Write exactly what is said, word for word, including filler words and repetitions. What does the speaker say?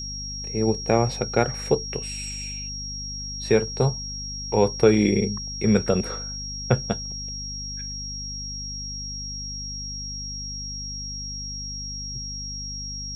Te gustaba sacar fotos, ¿cierto? ¿O estoy inventando?